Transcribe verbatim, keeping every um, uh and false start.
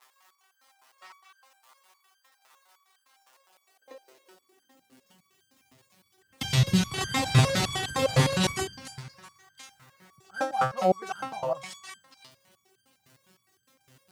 哎，我操！我被打倒了。